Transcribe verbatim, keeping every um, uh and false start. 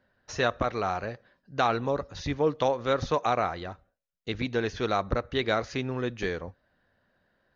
Se a parlare, Dalmor si voltò verso Araya e vide le sue labbra piegarsi in un leggero.